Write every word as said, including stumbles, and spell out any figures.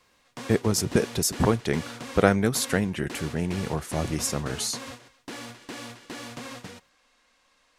It was a bit disappointing, but I'm no stranger to rainy or foggy summers.